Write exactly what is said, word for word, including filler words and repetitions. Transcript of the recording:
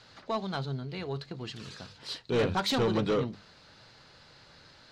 복구하고 나섰는데 어떻게 보십니까? 네, 박시영 부대표님.